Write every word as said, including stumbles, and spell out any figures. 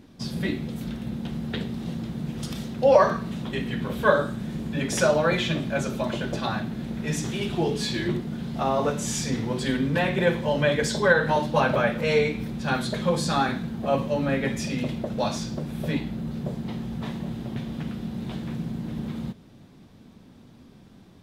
feet. Or, if you prefer, the acceleration as a function of time is equal to, uh, let's see, we'll do negative omega squared multiplied by a times cosine of omega t plus phi.